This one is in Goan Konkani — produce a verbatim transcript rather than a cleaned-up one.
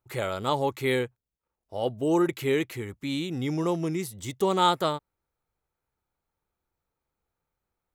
खेळना हो खेळ. हो बोर्ड खेळ खेळपी निमणो मनीस जितो ना आतां.